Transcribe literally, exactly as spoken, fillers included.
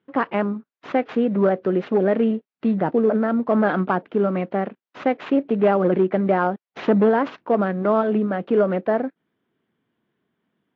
kilometer, Seksi dua tulis Wuleri, tiga puluh enam koma empat kilometer, Seksi tiga Wuleri Kendal, sebelas koma nol lima kilometer.